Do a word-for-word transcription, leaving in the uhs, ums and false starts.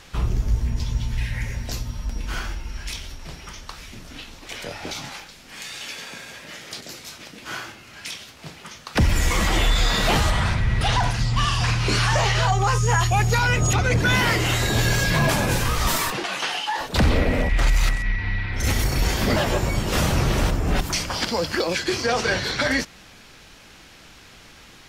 What the hell? What the hell was that? Watch out, it's coming back! Oh my God, down there. Have you